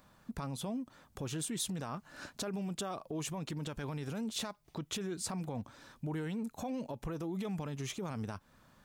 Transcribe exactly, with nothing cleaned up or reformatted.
방송 보실 수 있습니다. 짧은 문자 오십 원, 긴 문자 백 원이들은 샵 구칠삼공, 무료인 콩 어플에도 의견 보내주시기 바랍니다.